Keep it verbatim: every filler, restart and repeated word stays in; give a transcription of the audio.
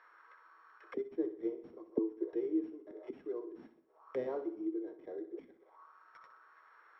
Picture events of both Judaism and Israel is fairly even a caricature.